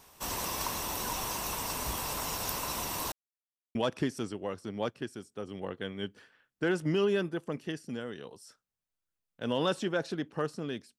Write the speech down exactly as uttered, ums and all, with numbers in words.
In what cases it works, in what cases it doesn't work. And it, there's a million different case scenarios. And unless you've actually personally experienced